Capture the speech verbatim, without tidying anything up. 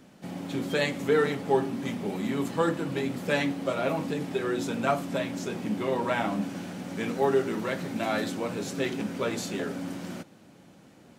to thank very important people. You've heard them being thanked, but I don't think there is enough thanks that can go around in order to recognize what has taken place here.